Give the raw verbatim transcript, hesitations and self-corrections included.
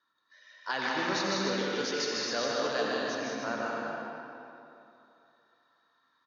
Algunos meteoritos expulsados por la luz dispara